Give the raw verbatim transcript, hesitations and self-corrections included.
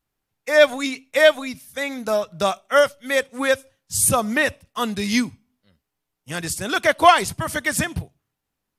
every everything the, the earth made with submit unto you. You understand? Look at Christ, perfect example.